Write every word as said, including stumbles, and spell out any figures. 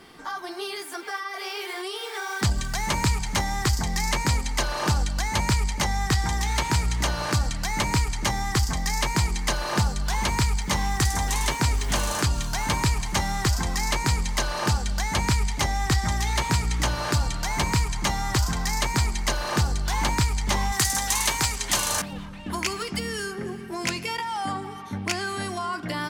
All we need is somebody to lean on. What will we do when we get home? Will we walk down